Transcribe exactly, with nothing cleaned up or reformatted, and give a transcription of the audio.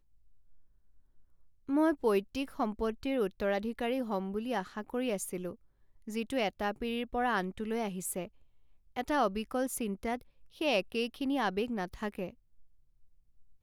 মই পৈতৃক সম্পত্তিৰ উত্তৰাধিকাৰী হ'ম বুলি আশা কৰি আছিলো যিটো এটা পীৰিৰ পৰা আনটোলৈ আহিছে। এটা অবিকল চিন্তাত সেই একেইখিনি আৱেগ নাথাকে।